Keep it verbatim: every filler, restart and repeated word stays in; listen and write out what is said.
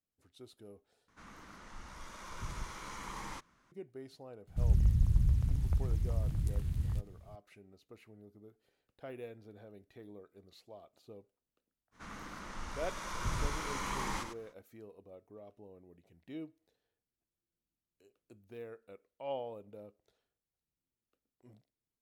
Francisco. A good baseline of help before they got yet another option, especially when you look at the tight ends and having Taylor in the slot. So that doesn't really change the way I feel about Garoppolo and what he can do there at all. And uh,